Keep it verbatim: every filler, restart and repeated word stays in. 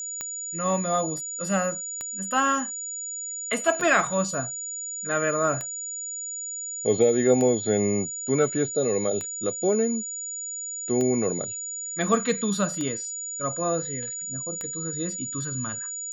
No me va a gustar. O sea, está, está pegajosa, la verdad. O sea, digamos, en una fiesta normal, la ponen, tú normal. Mejor que Tusa así es. Te lo puedo decir. Mejor que Tusa así es y Tusa es mala.